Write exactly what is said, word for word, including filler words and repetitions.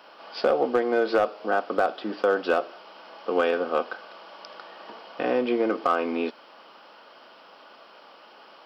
So we'll bring those up, wrap about two-thirds up the way of the hook, and you're going to bind these